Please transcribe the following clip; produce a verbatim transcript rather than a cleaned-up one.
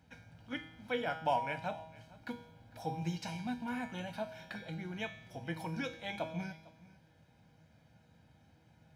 ไม่อยากบอกนะครับคือผมดีใจมากๆเลยนะครับคือไอวิวเนี่ยผมเป็นคนเลือกเองกับมือ